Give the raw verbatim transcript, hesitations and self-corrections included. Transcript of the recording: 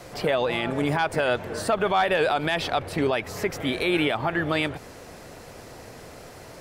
tail end, when you have to subdivide a, a mesh up to like sixty, eighty, a hundred million